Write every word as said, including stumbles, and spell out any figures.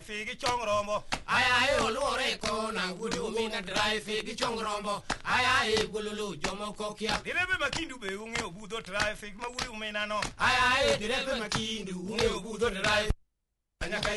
Figi chongrombo ay ay olore ko na gudu mina drive figi chongrombo ay ay gululu jomo kokia direbe makindu be unge obudo drive figi ma wuri umena no ay ay direbe makindu unge obudo drive